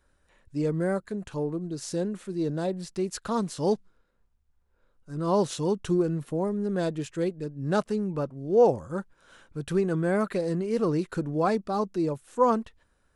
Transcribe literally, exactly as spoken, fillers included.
The American told him to send for the United States consul and also to inform the magistrate that nothing but war between America and Italy could wipe out the affront